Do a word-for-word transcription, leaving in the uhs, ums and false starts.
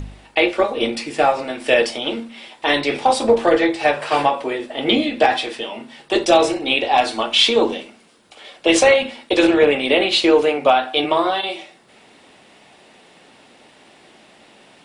April in two thousand thirteen, and Impossible Project have come up with a new batch of film that doesn't need as much shielding. They say it doesn't really need any shielding, but in my